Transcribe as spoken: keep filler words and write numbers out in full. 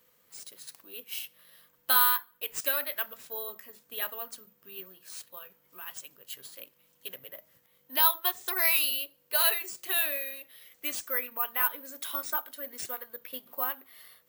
It's just squish. But it's going at number four because the other ones are really slow rising, which you'll see in a minute. Number three goes to this green one. Now, it was a toss-up between this one and the pink one,